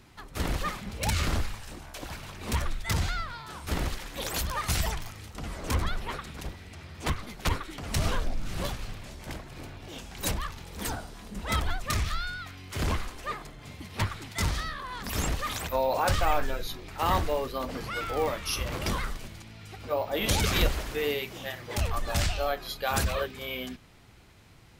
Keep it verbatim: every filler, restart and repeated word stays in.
Oh, I found uh, some combos on this Delora chick. So I used to be a big fan of Mortal Kombat, so I just got another game.